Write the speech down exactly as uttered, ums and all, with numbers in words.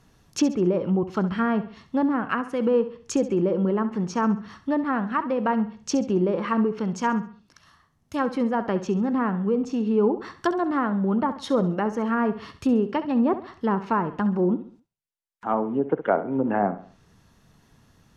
Chia tỷ lệ một phần hai, ngân hàng a xê bê chia tỷ lệ mười lăm phần trăm, ngân hàng hát đê Bank chia tỷ lệ hai mươi phần trăm. Theo chuyên gia tài chính ngân hàng Nguyễn Chí Hiếu, các ngân hàng muốn đạt chuẩn Basel hai thì cách nhanh nhất là phải tăng vốn. Hầu như tất cả các ngân hàng